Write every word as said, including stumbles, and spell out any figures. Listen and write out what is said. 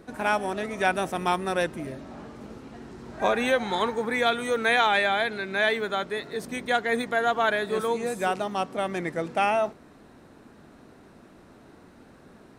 खराब होने की ज़्यादा संभावना रहती है। और ये मोहनकुफरी आलू जो नया आया है, नया ही बताते हैं, इसकी क्या कैसी पैदावार है? जो लोग ज़्यादा मात्रा में निकलता है।